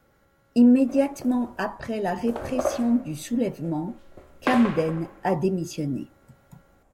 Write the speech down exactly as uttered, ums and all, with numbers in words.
Immédiatement après la répression du soulèvement, Camden a démissionné.